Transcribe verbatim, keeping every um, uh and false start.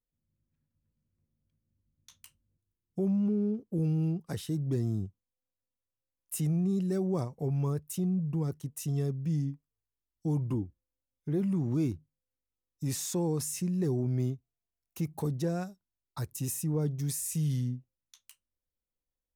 ó mú ohun àṣegbẹ̀yìn tí ní lẹ́wà ọmọ tí ń dún akitiyan bí odò rélùwéè ìsọ̀ sílẹ̀ omi kíkọjá àti síwájú sí i.